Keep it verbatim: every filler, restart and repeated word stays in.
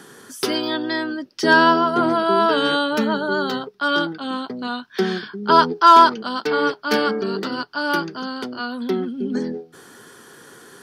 Singing in the dark.